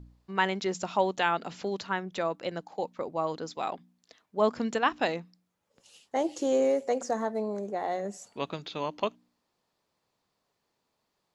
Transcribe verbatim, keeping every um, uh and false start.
manages to hold down a full-time job in the corporate world as well. Welcome, Dolapo. Thank you. Thanks for having me, guys. Welcome to our podcast.